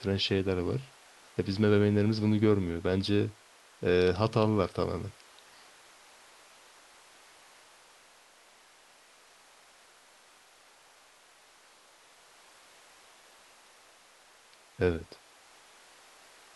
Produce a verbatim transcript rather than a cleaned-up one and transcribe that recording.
ettiren şeyler var. Ve bizim ebeveynlerimiz bunu görmüyor. Bence e, hatalılar tamamen. Evet.